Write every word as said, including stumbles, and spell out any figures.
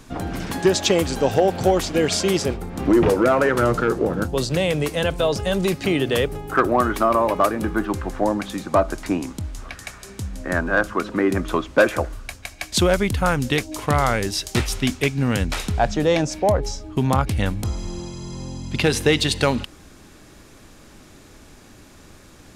This changes the whole course of their season. We will rally around Kurt Warner. Was named the N F L's M V P today. Kurt Warner's not all about individual performance, he's about the team. And that's what's made him so special. So every time Dick cries, it's the ignorant. That's your day in sports. Who mock him. Because they just don't